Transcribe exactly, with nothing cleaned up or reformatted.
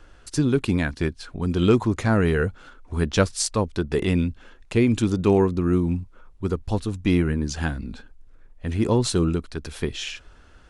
still looking at it when the local carrier, who had just stopped at the inn, came to the door of the room with a pot of beer in his hand, and he also looked at the fish.